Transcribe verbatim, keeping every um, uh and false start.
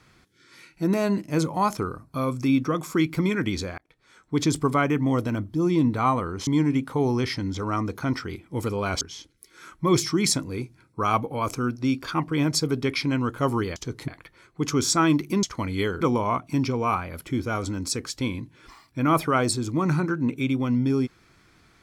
And then as author of the Drug-Free Communities Act, which has provided more than a billion dollars to community coalitions around the country over the last years. Most recently, Rob authored the Comprehensive Addiction and Recovery Act to Connect, which was signed in twenty years into law in July of two thousand sixteen and authorizes one hundred eighty-one million dollars